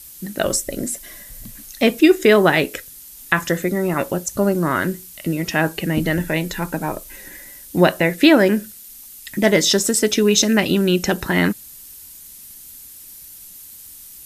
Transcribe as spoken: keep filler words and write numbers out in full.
those things. If you feel like after figuring out what's going on and your child can identify and talk about what they're feeling, that it's just a situation that you need to plan